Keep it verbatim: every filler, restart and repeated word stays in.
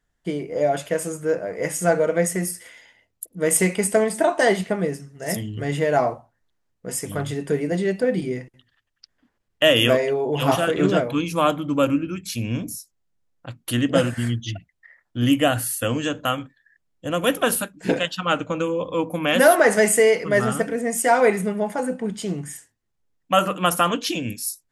Que eu acho que essas, da- essas agora vai ser, vai ser questão estratégica mesmo, né? Sim, Mais geral. Vai ser com a sim. diretoria da diretoria. É, Que eu, vai o, o eu já, Rafa e eu o já tô Léo. enjoado do barulho do Teams. Aquele barulhinho de ligação já tá. Eu não aguento mais fa- ficar em chamada. Quando eu, eu começo Não, mas vai ser, a mas vai ser chamar. presencial, eles não vão fazer por Teams. Mas, mas tá no Teams.